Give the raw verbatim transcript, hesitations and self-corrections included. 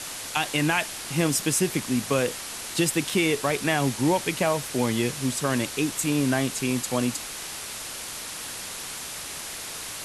I, and not him specifically, but just a kid right now who grew up in California, who's turning eighteen, nineteen, twenty,